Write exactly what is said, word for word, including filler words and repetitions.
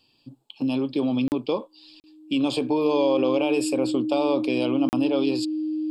en el último minuto y no se pudo lograr ese resultado que de alguna manera hubiese